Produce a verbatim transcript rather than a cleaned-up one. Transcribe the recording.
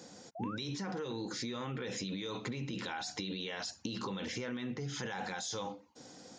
Dicha producción recibió críticas tibias y comercialmente fracasó.